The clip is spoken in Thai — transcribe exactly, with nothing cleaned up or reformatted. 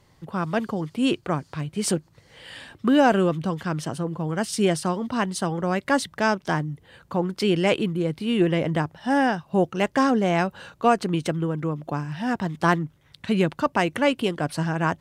ความมั่นคงที่ปลอดภัยที่สุดเมื่อรวมทองคำสะสมของรัสเซีย สองพันสองร้อยเก้าสิบเก้า ตันของจีนและอินเดียที่อยู่ในอันดับห้า หกและเก้าแล้วก็จะมีจำนวนรวมกว่า ห้าพัน ตันขยับเข้าไปใกล้เคียงกับสหรัฐ